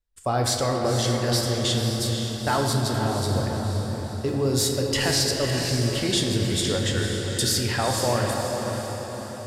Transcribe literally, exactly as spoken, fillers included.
Five-star luxury destinations, thousands of miles away. It was a test of the communications infrastructure to see how far